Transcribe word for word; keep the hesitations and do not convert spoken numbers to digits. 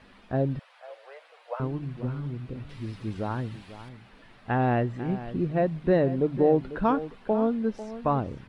and wound round at his design, as if he had been the gold cock on the spine.